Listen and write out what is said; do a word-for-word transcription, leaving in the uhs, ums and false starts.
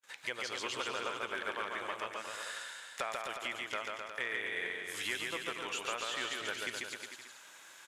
Για να σας δώσω να καταλάβετε μερικά παραδείγματα, τα αυτοκίνητα ε, βγαίνουν από το εργοστάσιο στην αρχή της